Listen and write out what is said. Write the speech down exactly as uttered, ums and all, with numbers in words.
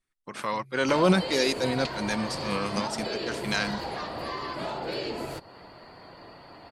por favor. Pero lo bueno es que de ahí también aprendemos todos, ¿no? Siento que al final